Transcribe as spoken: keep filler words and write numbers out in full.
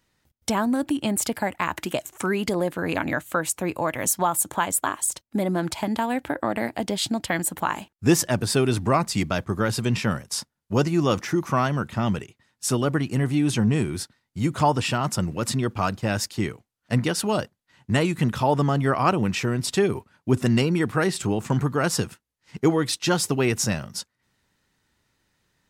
Download the Instacart app to get free delivery on your first three orders while supplies last. Minimum ten dollars per order. Additional terms apply. This episode is brought to you by Progressive Insurance. Whether you love true crime or comedy, celebrity interviews or news, you call the shots on what's in your podcast queue. And guess what? Now you can call them on your auto insurance too with the Name Your Price tool from Progressive. It works just the way it sounds.